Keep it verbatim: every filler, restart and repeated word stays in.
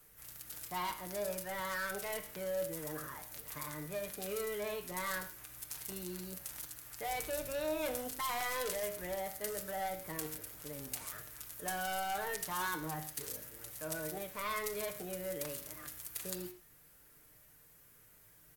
Saturday Brown goes to the knife and hands his newly ground tea. Soak it in, found his breath and the blood comes trickling down. Lord Thomas stood with the sword in his hand just newly ground tea.